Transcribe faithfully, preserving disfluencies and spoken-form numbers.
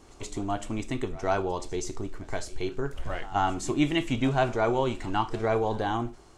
too much. When you think of drywall, it's basically compressed paper. Right. Um, so even if you do have drywall, you can knock the drywall down,